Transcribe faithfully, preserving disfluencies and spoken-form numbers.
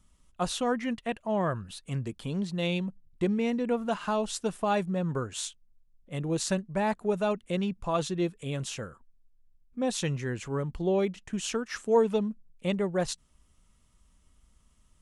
A sergeant-at-arms, in the king's name, demanded of the House the five members, and was sent back without any positive answer. Messengers were employed to search for them and arrest them.